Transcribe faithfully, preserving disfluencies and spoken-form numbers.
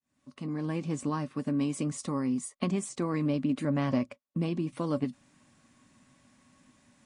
can relate his life with amazing stories, and his story may be dramatic, may be full of it.